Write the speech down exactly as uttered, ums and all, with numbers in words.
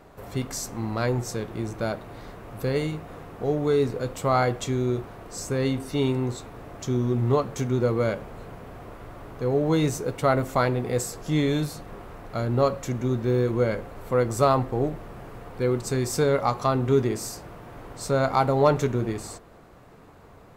fixed mindset is that they always uh, try to say things to not to do the work. They always uh, try to find an excuse uh, not to do the work. For example, they would say, "Sir, I can't do this. Sir, I don't want to do this."